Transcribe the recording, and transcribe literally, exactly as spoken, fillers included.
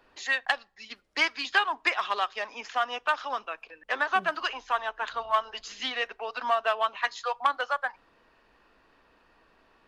به وجدان و به اخلاق يعني انسانيت خوان داكرن اما zaten دغه انسانيت خوان د جزيره د بودرما دا وان حج لوقمان دا zaten